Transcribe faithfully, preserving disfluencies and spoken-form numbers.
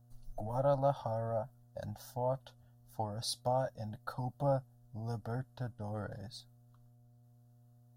Guadalajara and fought for a spot in Copa Libertadores.